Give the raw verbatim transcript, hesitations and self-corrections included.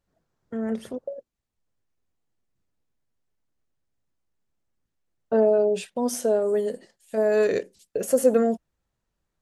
Hum, faut- euh, je pense, euh, oui. Euh, Ça, c'est de mon...